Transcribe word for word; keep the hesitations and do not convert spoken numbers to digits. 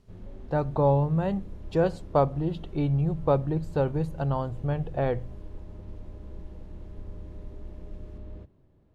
The government just published a new public service announcement at